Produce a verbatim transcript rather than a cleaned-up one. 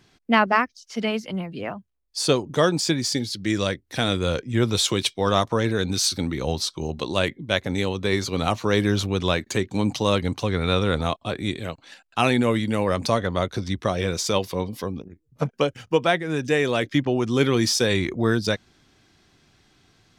Now back to today's interview. So Garden City seems to be like kind of the, you're the switchboard operator, and this is going to be old school, but like back in the old days when operators would like take one plug and plug in another. And I, I you know, I don't even know if you know what I'm talking about because you probably had a cell phone from the, but, but back in the day, like people would literally say, where's that?